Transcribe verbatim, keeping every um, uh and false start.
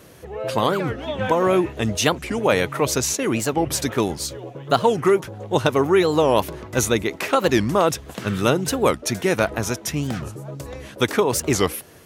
Climb, burrow and jump your way across a series of obstacles. The whole group will have a real laugh as they get covered in mud and learn to work together as a team. The course is a